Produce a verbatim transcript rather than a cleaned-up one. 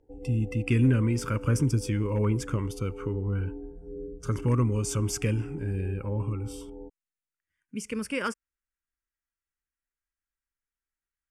de, de gældende og mest repræsentative overenskomster på øh, transportområdet, som skal øh, overholdes. Vi skal måske også